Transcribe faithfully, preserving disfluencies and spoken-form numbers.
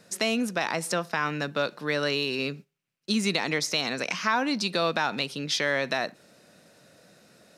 things, but I still found the book really easy to understand. I was like, how did you go about making sure that